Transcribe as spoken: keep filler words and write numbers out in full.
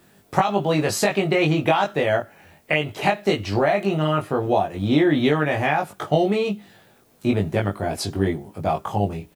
probably the second day he got there, and kept it dragging on for what, a year, year and a half? Comey? Even Democrats agree about Comey.